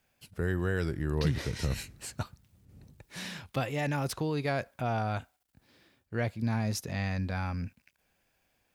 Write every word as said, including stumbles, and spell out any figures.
It's very rare that you're awake at that time. so, but yeah, no, it's cool. He got uh, recognized, and um,